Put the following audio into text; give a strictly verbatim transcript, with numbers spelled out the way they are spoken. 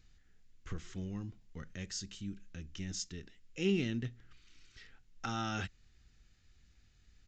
perform or execute against it. And uh,